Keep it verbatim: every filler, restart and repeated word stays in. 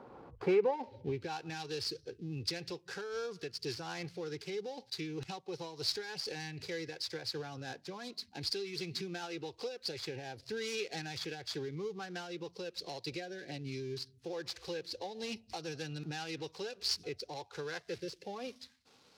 cable. We've got now this gentle curve that's designed for the cable to help with all the stress and carry that stress around that joint. I'm still using two malleable clips. I should have three, and I should actually remove my malleable clips altogether and use forged clips only. Other than the malleable clips, it's all correct at this point.